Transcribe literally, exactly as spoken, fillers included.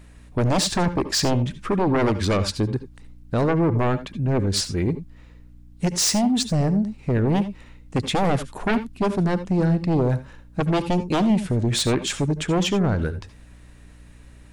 When this topic seemed pretty well exhausted, Ella remarked nervously, "It seems then, Harry, that you have quite given up the idea of making any further search for the treasure island."